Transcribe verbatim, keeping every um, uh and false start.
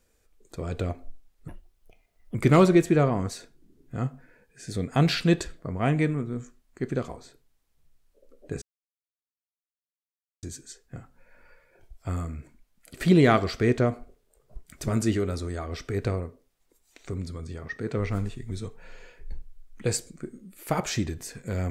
und so weiter. Und genauso geht's wieder raus. Ja, es ist so ein Anschnitt beim Reingehen und geht wieder raus. Das ist es. Ja. Ähm, viele Jahre später, zwanzig oder so Jahre später, fünfundzwanzig Jahre später wahrscheinlich, irgendwie so, lässt, verabschiedet äh,